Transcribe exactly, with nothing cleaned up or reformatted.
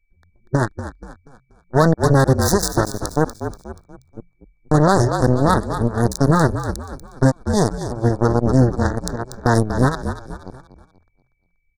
One cannot exist on the surface. For life and life and life and life. But yes, we will endure that by night.